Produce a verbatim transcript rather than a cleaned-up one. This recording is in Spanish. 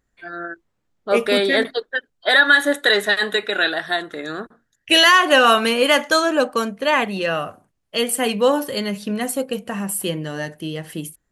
Ah, ok, Escuchar, entonces era más estresante que relajante, ¿no? claro, me era todo lo contrario. Elsa, ¿y vos en el gimnasio qué estás haciendo de actividad física?